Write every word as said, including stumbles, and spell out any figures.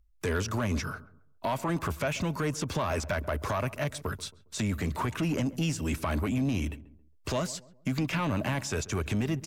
There's Grainger, offering professional-grade supplies backed by product experts so you can quickly and easily find what you need. Plus, you can count on access to a committed